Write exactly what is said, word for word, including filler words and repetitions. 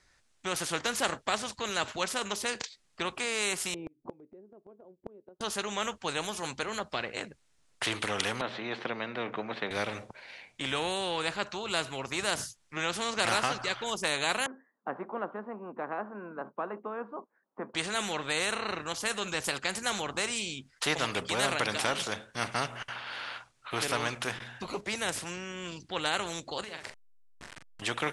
pero se sueltan zarpazos con la fuerza, no sé, creo que si convirtieras esa fuerza a un puñetazo de ser humano podríamos romper una pared. Sin problema, sí, es tremendo el cómo se agarran. Y luego deja tú las mordidas. Primero son los garrazos, Ajá. ya como se agarran, así con las piernas encajadas en la espalda y todo eso, se empiezan a morder, no sé, donde se alcancen a morder y... Sí, donde puedan prensarse. Ajá. Justamente. Pero, ¿tú qué opinas? ¿Un polar o un Kodiak? Yo creo